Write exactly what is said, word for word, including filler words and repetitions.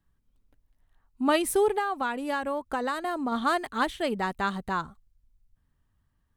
મૈસૂરના વાડિયારો કલાના મહાન આશ્રયદાતા હતા.